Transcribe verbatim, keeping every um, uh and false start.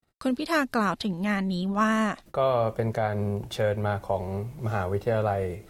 คุณพิธากล่าวถึงงานนี้ว่าก็เป็นการเชิญมาของมหาวิทยาลัย